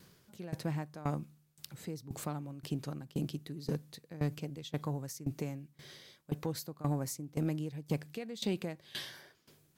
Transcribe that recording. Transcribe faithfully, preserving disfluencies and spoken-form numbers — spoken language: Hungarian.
illetve hát a Facebook falamon kint vannak ilyen kitűzött kérdések, ahova szintén, vagy posztok, ahova szintén megírhatják a kérdéseiket.